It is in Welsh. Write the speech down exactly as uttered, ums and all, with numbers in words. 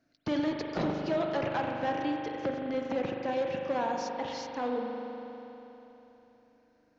Dylid cofio yr arferid ddefnyddio'r gair glas ers talwm.